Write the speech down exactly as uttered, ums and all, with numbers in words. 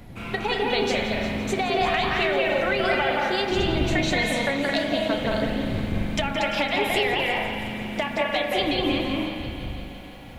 The Pig Adventure. Today I'm here with three of our PhD nutritionists from the A P Company. Doctor Kevin Sierra, Doctor Betsy Newton,